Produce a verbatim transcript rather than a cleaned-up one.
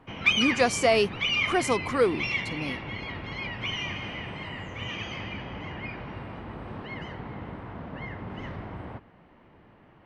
You just say, Crystal Crew to me.